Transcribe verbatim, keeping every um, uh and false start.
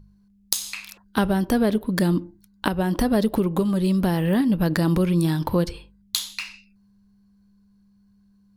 Abantu abari kugamba abantu abari ku rugo muri mbarara nibagamba Orunyankore.